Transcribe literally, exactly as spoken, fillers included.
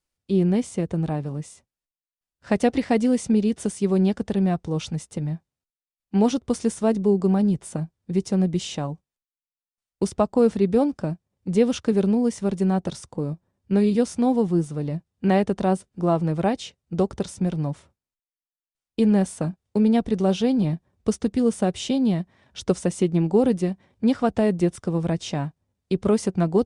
И Инессе это нравилось. Хотя приходилось мириться с его некоторыми оплошностями. Может, после свадьбы угомониться, ведь он обещал. Успокоив ребенка, девушка вернулась в ординаторскую, но ее снова вызвали, на этот раз главный врач, доктор Смирнов. «Инесса, у меня предложение, поступило сообщение, что в соседнем городе не хватает детского врача, и просят на год